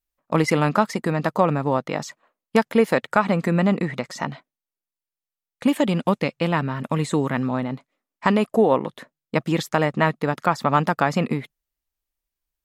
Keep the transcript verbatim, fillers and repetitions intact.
oli silloin kaksikymmentäkolmevuotias ja Clifford kaksikymmentäyhdeksän. Cliffordin ote elämään oli suurenmoinen. Hän ei kuollut ja pirstaleet näyttivät kasvavan takaisin yhteen.